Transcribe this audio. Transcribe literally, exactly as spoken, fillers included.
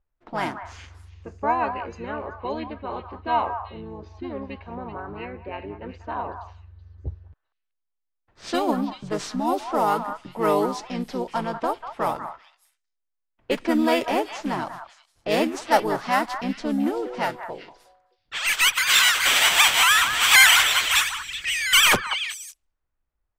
Plants. The frog is now a fully developed adult and will soon become a mommy or daddy themselves. Soon, the small frog grows into an adult frog. It can lay eggs now, eggs that will hatch into new tadpoles.